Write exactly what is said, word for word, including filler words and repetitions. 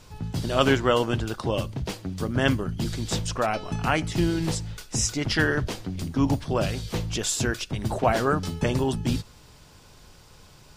and others relevant to the club. Remember, you can subscribe on iTunes, Stitcher, and Google Play. Just search Inquirer Bengals Beat.